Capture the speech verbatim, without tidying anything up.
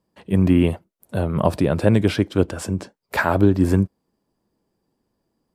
in die, ähm, auf die Antenne geschickt wird, das sind Kabel, die sind